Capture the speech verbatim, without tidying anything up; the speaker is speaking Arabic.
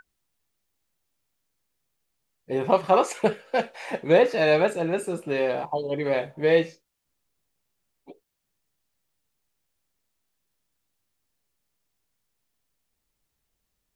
إيه، طب خلاص. ماشي، انا بسأل بس اصل حاجة غريبة يعني. ماشي.